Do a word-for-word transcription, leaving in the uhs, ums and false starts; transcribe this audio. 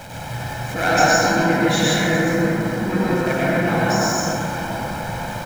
For us,